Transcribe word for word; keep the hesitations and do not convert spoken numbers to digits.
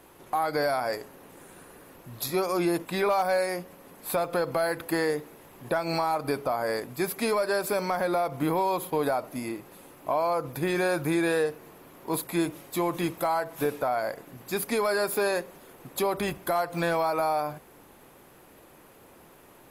आ गया है। जो ये कीड़ा है सर पे बैठ के डंग मार देता है, जिसकी वजह से महिला बेहोश हो जाती है और धीरे धीरे उसकी चोटी काट देता है, जिसकी वजह से चोटी काटने वाला